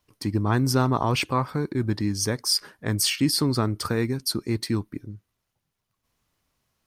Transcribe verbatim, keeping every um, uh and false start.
Die gemeinsame Aussprache über die sechs Entschließungsanträge zu Äthiopien.